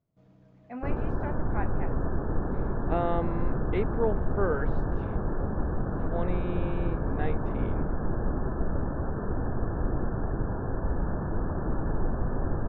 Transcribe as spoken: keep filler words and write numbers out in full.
And when did you start the podcast? Um, April first, twenty nineteen.